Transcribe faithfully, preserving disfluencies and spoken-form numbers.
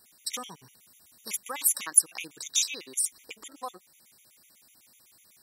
strong. If breast cancer were able to choose, it wouldn't want